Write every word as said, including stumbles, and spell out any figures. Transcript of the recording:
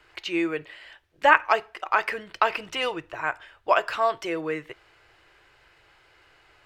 you, and that I, I can I can deal with that. What I can't deal with